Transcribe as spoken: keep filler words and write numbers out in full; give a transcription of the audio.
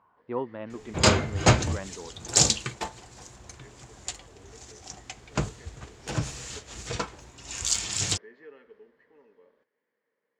The old man looked imploringly at his granddaughter.